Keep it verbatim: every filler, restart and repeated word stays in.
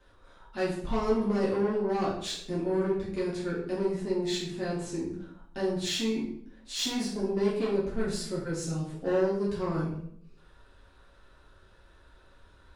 I've pawned my own watch in order to get her anything she fancied, and she she's been making a purse for herself all the time.